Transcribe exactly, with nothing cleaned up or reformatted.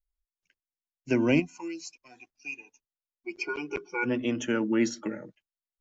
The rainforests are depleted, we turn the planet into a wasteground.